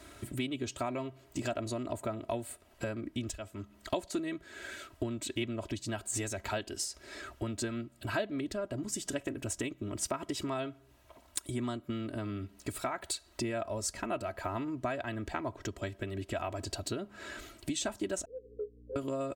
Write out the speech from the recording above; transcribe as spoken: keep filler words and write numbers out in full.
wenige Strahlung, die gerade am Sonnenaufgang auf ähm, ihn treffen, aufzunehmen und eben noch durch die Nacht sehr, sehr kalt ist. Und ähm, einen halben Meter, da muss ich direkt an etwas denken. Und zwar hatte ich mal jemanden ähm, gefragt, der aus Kanada kam, bei einem Permakulturprojekt, bei dem ich gearbeitet hatte. Wie schafft ihr das, eure